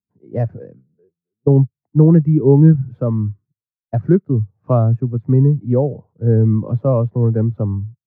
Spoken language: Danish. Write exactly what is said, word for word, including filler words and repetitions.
ja, nogle, nogle af de unge, som er flygtet fra Schubertsminde i år, øhm, og så også nogle af dem, som